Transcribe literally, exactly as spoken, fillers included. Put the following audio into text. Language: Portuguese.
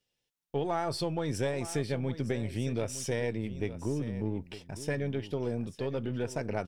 Olá, eu sou Moisés, Olá, seja muito bem-vindo à série The Good Book, a série onde eu estou lendo toda a Bíblia Sagrada.